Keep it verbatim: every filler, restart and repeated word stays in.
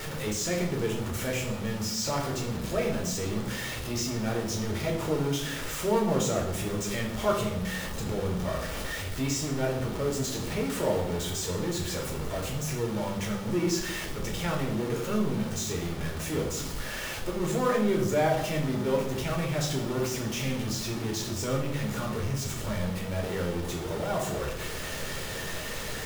A second division professional men's soccer team to play in that stadium, D C United's new headquarters, four more soccer fields, and parking to Bowling Park. D C United proposes to pay for all of those facilities, except for the parking, through a long-term lease, but the county would own the stadium and fields. But before any of that can be built, the county has to work through changes to its zoning and comprehensive plan in that area to allow for it.